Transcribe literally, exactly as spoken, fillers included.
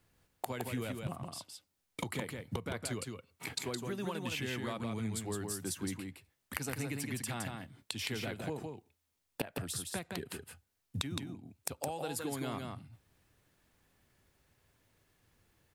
quite a few F-bombs. Okay, okay, but back, back to, to it. it. So, so I really I wanted, wanted to share, share Robin Williams' words, words this week, week because I think it's a good time, time to share, to share that, that quote, quote, that perspective, perspective due to all, all that is going on. on